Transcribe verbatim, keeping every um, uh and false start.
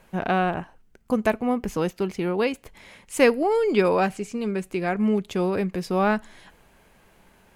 a contar cómo empezó esto el Zero Waste. Según yo, así sin investigar mucho, empezó a